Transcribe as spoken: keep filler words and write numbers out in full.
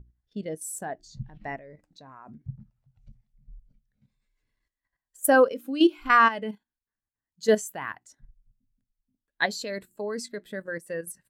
he does such a better job. So if we had just that, I shared four scripture verses